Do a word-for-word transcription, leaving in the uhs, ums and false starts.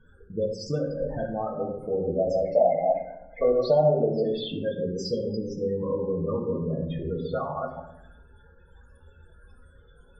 the slip had not moved forward as I thought. For example, let's say she had been saying his name over and over again to herself.